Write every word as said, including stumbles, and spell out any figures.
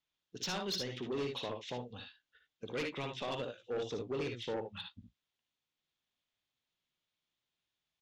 The town was named for William Clark Faulkner, the great-grandfather of author William Faulkner.